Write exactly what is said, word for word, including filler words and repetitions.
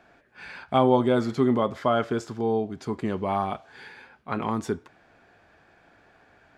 Uh, well, guys, we're talking about the Fyre Festival. We're talking about unanswered